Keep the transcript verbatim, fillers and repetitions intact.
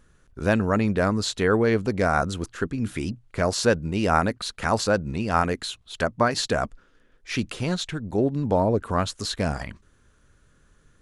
Then running down the stairway of the gods with tripping feet, Chalcedony, onyx, Chalcedony, onyx, step by step, she cast her golden ball across the sky.